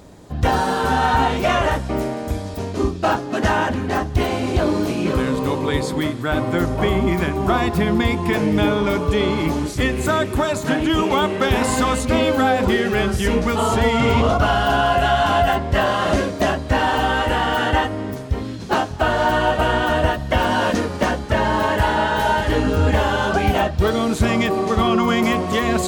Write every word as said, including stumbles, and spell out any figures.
There's no place we'd rather be than right here making melody. It's our quest to do our best, so stay right here and you will see. We're gonna sing it, we're gonna wing it, yes.